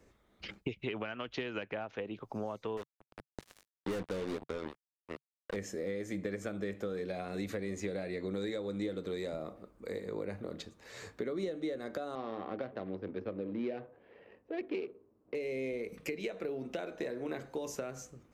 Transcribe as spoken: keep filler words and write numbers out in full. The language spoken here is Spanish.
Buenas noches, de acá Federico, ¿cómo va todo? Bien, todo bien, todo bien. Es, es interesante esto de la diferencia horaria, que uno diga buen día, el otro día eh, buenas noches. Pero bien, bien, acá, acá estamos empezando el día. ¿Sabes qué? Eh, quería preguntarte algunas cosas